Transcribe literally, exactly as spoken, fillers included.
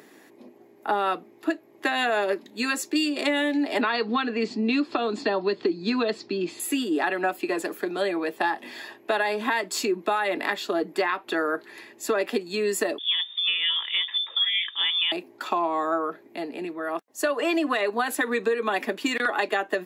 uh, put the U S B in, and I have one of these new phones now with the U S B C. I don't know if you guys are familiar with that, but I had to buy an actual adapter so I could use it in my car and anywhere else. So anyway, once I rebooted my computer, I got the